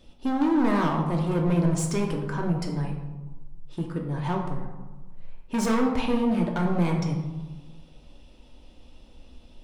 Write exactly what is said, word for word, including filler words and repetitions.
He knew now that he had made a mistake in coming tonight. He could not help her. His own pain had unmanned him.